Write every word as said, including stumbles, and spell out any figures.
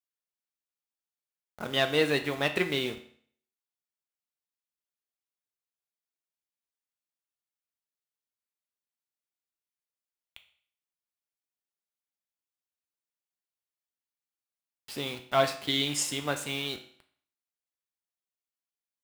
A minha mesa é de um metro e meio. Sim, eu acho que em cima, assim,